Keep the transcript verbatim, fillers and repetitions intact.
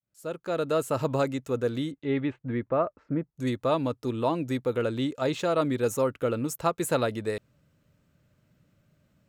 ಸರ್ಕಾರದ ಸಹಭಾಗಿತ್ವದಲ್ಲಿ ಏವಿಸ್ ದ್ವೀಪ, ಸ್ಮಿತ್ ದ್ವೀಪ ಮತ್ತು ಲಾಂಗ್ ದ್ವೀಪಗಳಲ್ಲಿ ಐಷಾರಾಮಿ ರೆಸಾರ್ಟ್ಗಳನ್ನು ಸ್ಥಾಪಿಸಲಾಗಿದೆ.